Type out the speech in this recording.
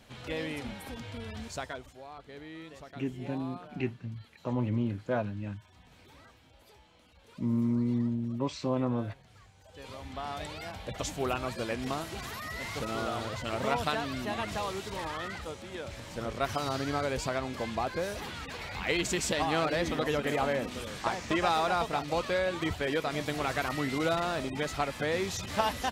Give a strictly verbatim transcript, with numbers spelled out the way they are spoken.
كيفن ساكا الفوا كيفن ساكا جدا الفوا. جدا طعمه جميل فعلا يعني. مم، بص انا ما estos fulanos del Edma se nos, se nos rajan. Se ha agachado al último momento, tío. Se nos rajan a la mínima que le sacan un combate. Ahí sí, señor, eso es lo que yo quería ver. Activa ahora Fran Bottle, dice yo también tengo una cara muy dura, en inglés hard face.